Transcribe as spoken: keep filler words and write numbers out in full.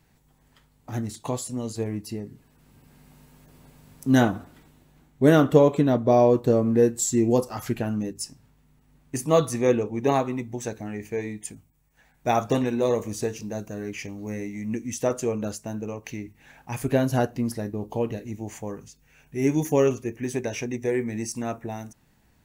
and it's costing us very dearly. Now, when I'm talking about, um, let's say, what African medicine, it's not developed. We don't have any books I can refer you to. But I've done a lot of research in that direction where you know, you start to understand that, okay, Africans had things like they'll call their evil forest. The evil forest was the place where there's actually very medicinal plants